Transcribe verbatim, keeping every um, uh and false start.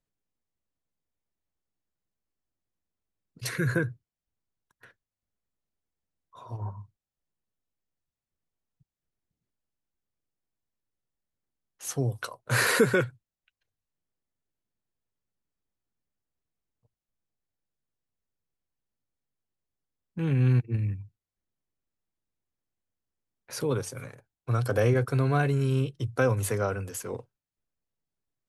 はあ、そうか。うんうんうん。そうですよね。もうなんか大学の周りにいっぱいお店があるんですよ。